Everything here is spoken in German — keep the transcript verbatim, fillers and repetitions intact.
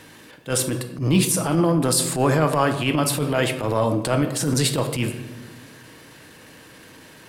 das mit nichts anderem, das vorher war, jemals vergleichbar war. Und damit ist in sich auch die